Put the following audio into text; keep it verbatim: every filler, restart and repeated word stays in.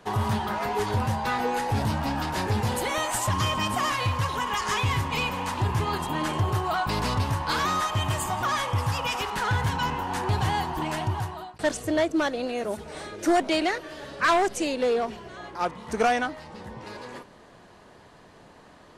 فرسنايت مال إنيرو تودي له عوتي ليه. عبد تقرأينا؟